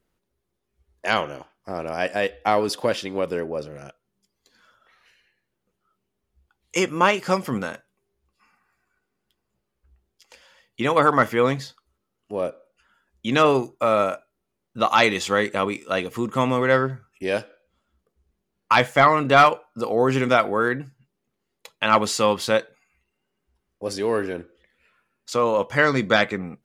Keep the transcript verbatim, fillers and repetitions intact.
I don't know. I don't know. I, I, I was questioning whether it was or not. It might come from that. You know what hurt my feelings? What? You know uh, the itis, right? How we like a food coma or whatever? Yeah. I found out the origin of that word, and I was so upset. What's the origin? So apparently back in